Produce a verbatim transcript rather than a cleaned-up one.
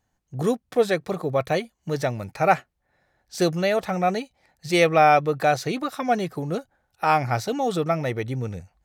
Group प्रजेक्टफोरखौबाथाय मोजां मोनथारा। जोबनायाव थांनानै जेब्लाबो गासैबो खामानिखौनो आंहासो मावजोबनांनाय बायदि मोनो।